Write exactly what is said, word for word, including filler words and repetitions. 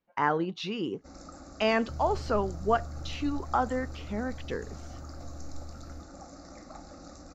Ali G, and also what two other characters?